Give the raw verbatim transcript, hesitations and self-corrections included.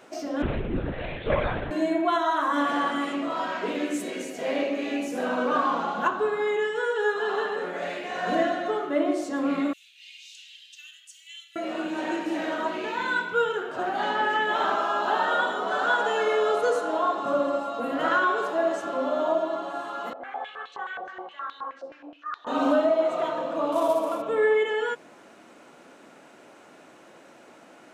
Why is this taking so long? Operator, information. Always got the call.